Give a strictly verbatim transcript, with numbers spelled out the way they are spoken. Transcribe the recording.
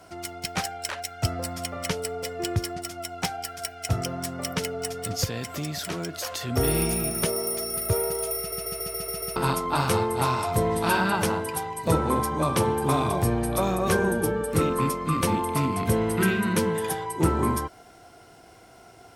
and said these words to me. Ah, ah, ah, ah, oh, oh, oh, oh, oh, mm, mm, mm, mm, mm, ooh, ooh.